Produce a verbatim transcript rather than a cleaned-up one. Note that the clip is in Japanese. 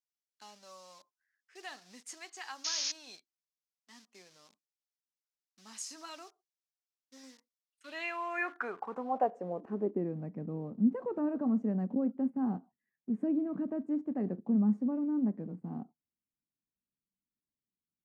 あの、普段めちゃめちゃ甘い、なんていうの、マシュマロ？うん。それをよく子供たちも食べてるんだけど、見たことあるかもしれない。こういったさ、うさぎの形してたりとか、これマシュマロなんだけどさ。